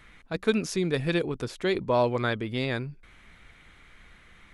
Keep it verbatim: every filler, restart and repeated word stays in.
I couldn't seem to hit it with a straight ball when I began.